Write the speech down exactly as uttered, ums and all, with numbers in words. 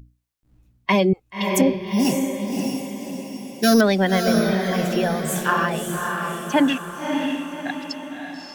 And it's okay. Normally when I'm in my feels, I tend to